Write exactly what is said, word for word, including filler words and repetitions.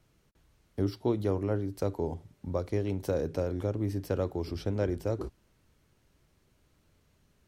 Eusko Jaurlaritzako Bakegintza eta Elkarbizitzarako Zuzendaritzak